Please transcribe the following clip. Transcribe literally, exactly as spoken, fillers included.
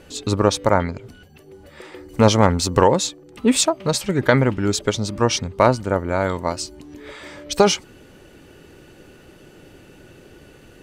сброс параметров. Нажимаем сброс, и все, настройки камеры были успешно сброшены. Поздравляю вас. Что ж,